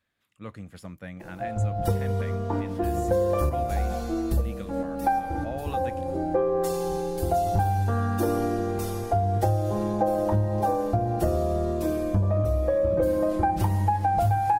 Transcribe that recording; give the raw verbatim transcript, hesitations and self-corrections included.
looking for something and ends up temping in this probate legal firm. So all of the